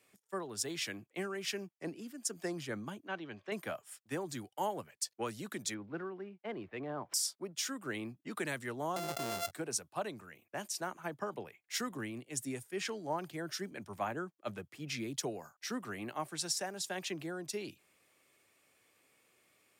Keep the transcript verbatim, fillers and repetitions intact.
fertilization, aeration, and even some things you might not even think of. They'll do all of it, while you can do literally anything else. With TruGreen, you can have your lawn looking as good as a putting green. That's not hyperbole. TruGreen is the official lawn care treatment provider of the P G A Tour. TruGreen offers a satisfaction guarantee.